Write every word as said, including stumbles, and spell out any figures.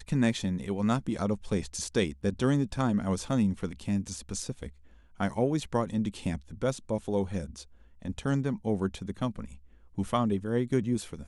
connection, it will not be out of place to state that during the time I was hunting for the Kansas Pacific, I always brought into camp the best buffalo heads and turned them over to the company, who found a very good use for them.